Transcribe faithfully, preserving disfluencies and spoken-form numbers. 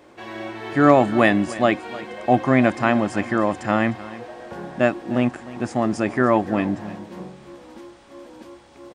Hero of Winds, like Ocarina of Time was the Hero of Time. That Link, this one's the Hero of Wind.